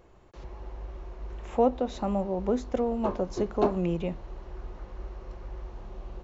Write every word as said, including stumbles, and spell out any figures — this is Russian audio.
фото самого быстрого мотоцикла в мире